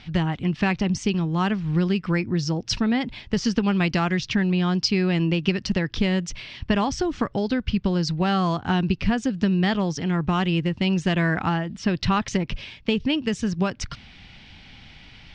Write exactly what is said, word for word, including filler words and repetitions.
that. In fact, I'm seeing a lot of really great results from it. This is the one my daughters turned me on to, and they give it to their kids, but also for older people as well. Um, because of the metals in our body, the things that are uh, so toxic, they think this is what's